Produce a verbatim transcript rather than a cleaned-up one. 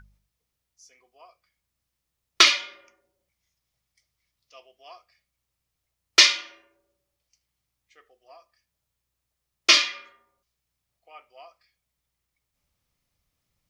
Single block. Double block. Triple block. Quad block.